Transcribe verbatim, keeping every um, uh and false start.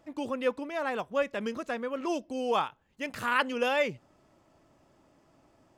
กูคนเดียวกูไม่อะไรหรอกเว้ยแต่มึงเข้าใจไหมว่าลูกกูอ่ะยังคานอยู่เลย